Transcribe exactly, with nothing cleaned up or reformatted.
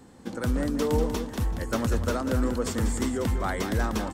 Tremendo. Estamos esperando el nuevo sencillo Bailamos.